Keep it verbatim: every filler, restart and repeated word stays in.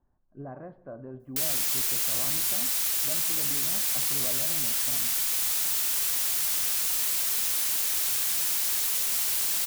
La resta dels jueus de Tessalònica van ser obligats a treballar en els camps.